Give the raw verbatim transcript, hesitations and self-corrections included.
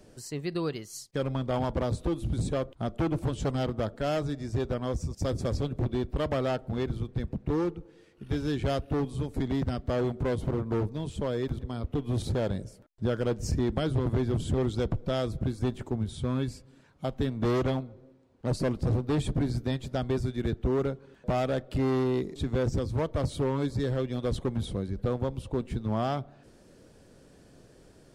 os servidores. Quero mandar um abraço todo especial a todo funcionário da casa e dizer da nossa satisfação de poder trabalhar com eles o tempo todo e desejar a todos um Feliz Natal e um próspero Ano Novo, não só a eles, mas a todos os cearenses. E agradecer mais uma vez aos senhores deputados, presidentes de comissões, atenderam a solicitação deste presidente da mesa diretora para que tivesse as votações e a reunião das comissões. Então vamos continuar.